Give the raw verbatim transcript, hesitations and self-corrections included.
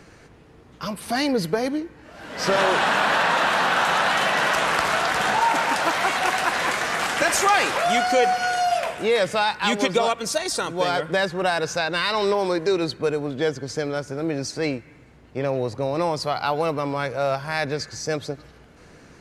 I'm famous, baby. So... That's right. You could... Yeah, so I, I You could go like, up and say something. Well, I, that's what I decided. Now, I don't normally do this, but it was Jessica Simpson. I said, let me just see, you know, what's going on. So I, I went up, I'm like, uh, hi, Jessica Simpson.